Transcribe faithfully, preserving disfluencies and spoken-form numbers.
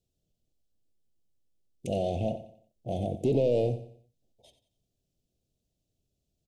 Ajá, ajá. Tiene,